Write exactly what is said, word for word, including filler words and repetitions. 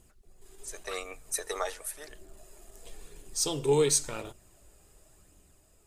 Você tem, você tem mais de um filho? São dois, cara.